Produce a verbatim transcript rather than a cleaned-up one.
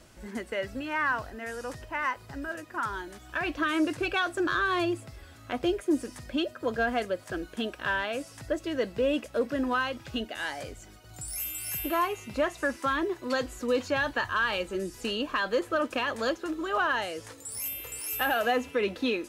And it says meow and they're little cat emoticons. All right, time to pick out some eyes. I think since it's pink, we'll go ahead with some pink eyes. Let's do the big open wide pink eyes. Hey guys, just for fun, let's switch out the eyes and see how this little cat looks with blue eyes. Oh, that's pretty cute.